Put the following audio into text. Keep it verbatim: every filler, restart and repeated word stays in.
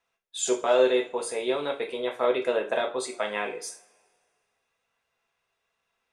Su padre poseía una pequeña fábrica de trapos y pañales.